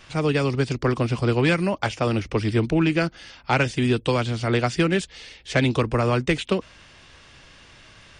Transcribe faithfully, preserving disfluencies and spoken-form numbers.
Ha pasado ya dos veces por el Consejo de Gobierno, ha estado en exposición pública, ha recibido todas esas alegaciones, se han incorporado al texto.